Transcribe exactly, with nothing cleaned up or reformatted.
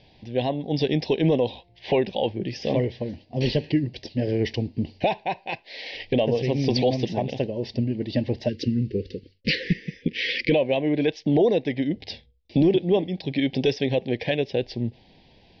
Also wir haben unser Intro immer noch voll drauf, würde ich sagen. Voll, voll. Aber ich habe geübt, mehrere Stunden. Genau, aber deswegen das rostet am Samstag ja. auf, damit ich einfach Zeit zum Üben gebraucht habe. Genau, wir haben über die letzten Monate geübt, nur, nur am Intro geübt und deswegen hatten wir keine Zeit zum